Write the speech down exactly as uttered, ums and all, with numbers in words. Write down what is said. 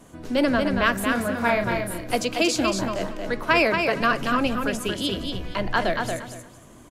Minimum and maximum requirements, educational method, required but not counting for C E, and others.